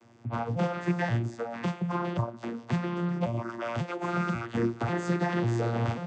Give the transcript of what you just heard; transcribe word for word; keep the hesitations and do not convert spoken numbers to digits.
I want to dance, I want you to walk like a virgin, fancy dancer.